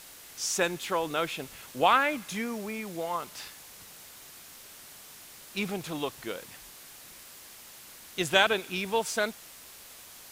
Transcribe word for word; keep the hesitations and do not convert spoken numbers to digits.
central notion. Why do we want even to look good? Is that an evil sense?